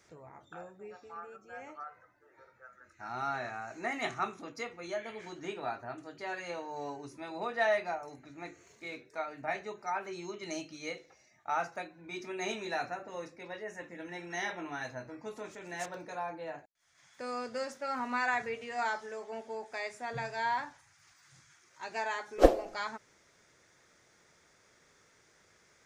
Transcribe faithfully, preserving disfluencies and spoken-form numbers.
तो आप लोग भी पी लीजिए। हाँ यार, नहीं नहीं हम सोचे भैया देखो बुद्धि की बात है, हम सोचे अरे वो उसमें वो हो जाएगा, उसमें के भाई जो कार्ड यूज नहीं किए आज तक बीच में नहीं मिला था, तो इसके वजह से फिर हमने एक नया बनवाया था। तुम खुद सोचो नया बनकर आ गया। तो दोस्तों हमारा वीडियो आप लोगों को कैसा लगा? अगर आप लोगों का